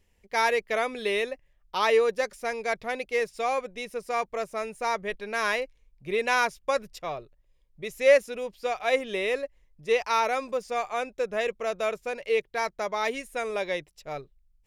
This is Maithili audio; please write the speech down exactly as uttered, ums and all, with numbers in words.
कार्यक्रम लेल आयोजक संगठन के सब दिस सँ प्रशंसा भेटनाय घृणास्पद छल, विशेष रूप सँ एहि लेल जे आरम्भ सँ अन्त धरि प्रदर्शन एकटा तबाही सन लगैत छल।